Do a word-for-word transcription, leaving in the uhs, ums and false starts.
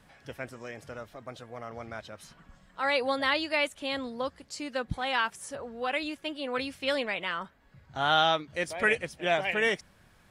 defensively instead of a bunch of one-on-one matchups. All right, well, now you guys can look to the playoffs. What are you thinking? What are you feeling right now? Um, it's Exciting. pretty, it's, yeah, it's pretty